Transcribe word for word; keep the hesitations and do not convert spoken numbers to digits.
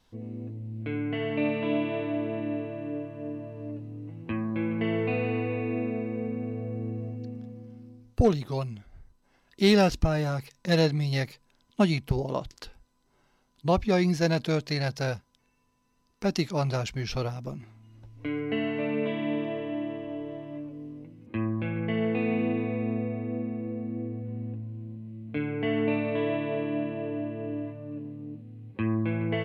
Poligon. Életpályák, eredmények nagyító alatt. Napjaink zenetörténete Petik András műsorában.